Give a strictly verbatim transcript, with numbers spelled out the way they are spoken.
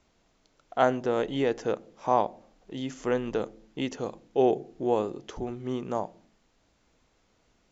and yet how different it all was to me now.